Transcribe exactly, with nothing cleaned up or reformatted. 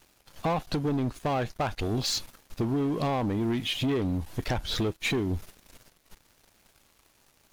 After winning five battles, the Wu army reached Ying, the capital of Chu.